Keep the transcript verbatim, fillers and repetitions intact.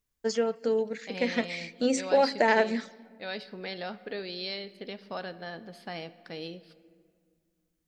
de outubro fica É, eu acho insuportável. que eu acho que o melhor pra eu ir, eh, seria fora da dessa época aí.